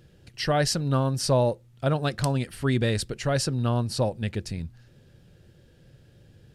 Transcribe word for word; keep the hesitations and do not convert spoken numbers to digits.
try some non-salt. I don't like calling it freebase, but try some non-salt nicotine.